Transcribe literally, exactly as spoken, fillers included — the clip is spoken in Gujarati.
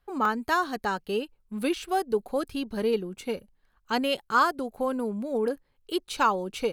માનતા હતા કે વિશ્વ દુઃખોથી ભરેલું છે અને આ દુઃખોનું મૂળ ઈચ્છાઓ છે.